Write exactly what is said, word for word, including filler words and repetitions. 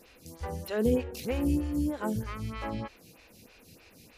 Je l'écrirai.